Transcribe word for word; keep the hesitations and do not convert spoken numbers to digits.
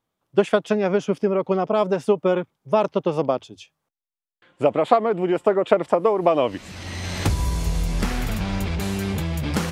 Doświadczenia wyszły w tym roku naprawdę super, warto to zobaczyć. Zapraszamy dwudziestego czerwca do Urbanowic.